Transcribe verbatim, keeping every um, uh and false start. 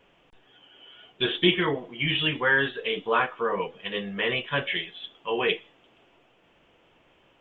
The speaker usually wears a black robe and, in many countries, a wig.